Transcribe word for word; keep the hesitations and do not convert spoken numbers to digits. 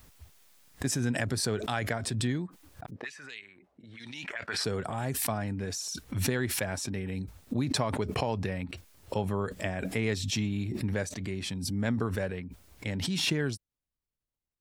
This is an episode I got to do. This is a unique episode. I find this very fascinating. We talk with Paul Denk over at A S G Investigations Member Vetting, and he shares